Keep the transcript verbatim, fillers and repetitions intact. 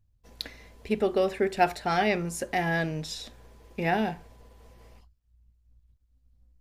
People go through tough times and yeah.